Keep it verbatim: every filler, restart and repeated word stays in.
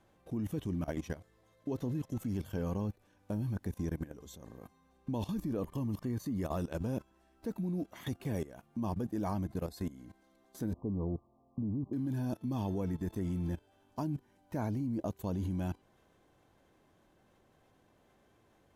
كلفة المعيشة وتضيق فيه الخيارات أمام كثير من الأسر. مع هذه الأرقام القياسية على الآباء تكمن حكاية مع بدء العام الدراسي، سنستمع لجزء منها مع والدتين عن تعليم أطفالهما.